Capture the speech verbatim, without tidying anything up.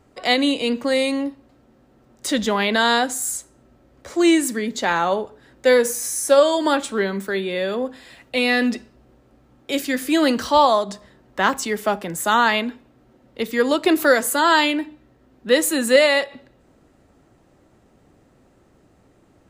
Any inkling to join us, please reach out. There's so much room for you. And if you're feeling called, that's your fucking sign. If you're looking for a sign, this is it.